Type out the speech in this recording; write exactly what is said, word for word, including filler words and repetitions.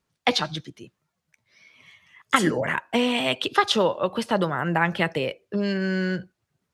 È ChatGPT. Allora, ehm, chi faccio questa domanda anche a te, mhmm